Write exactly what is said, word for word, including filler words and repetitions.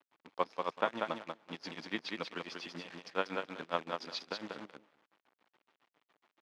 восстание незамедлительно провести неофициальное пленарное заседание